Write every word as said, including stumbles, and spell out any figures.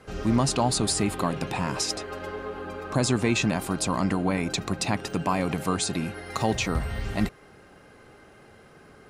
we must also safeguard the past. Preservation efforts are underway to protect the biodiversity, culture, and